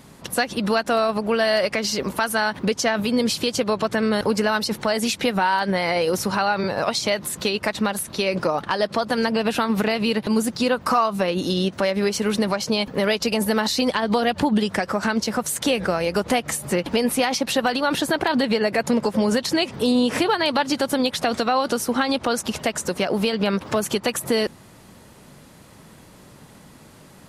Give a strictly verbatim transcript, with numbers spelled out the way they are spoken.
I była to w ogóle jakaś faza bycia w innym świecie, bo potem udzielałam się w poezji śpiewanej, usłuchałam Osieckiej, Kaczmarskiego, ale potem nagle weszłam w rewir muzyki rockowej i pojawiły się różne właśnie Rage Against the Machine albo Republika, kocham Ciechowskiego, jego teksty, więc ja się przewaliłam przez naprawdę wiele gatunków muzycznych i chyba najbardziej to, co mnie kształtowało, to słuchanie polskich tekstów. Ja uwielbiam polskie teksty.